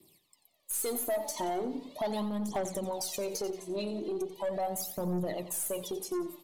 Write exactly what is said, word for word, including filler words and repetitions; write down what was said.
Since that time, Parliament has demonstrated real independence from the executive.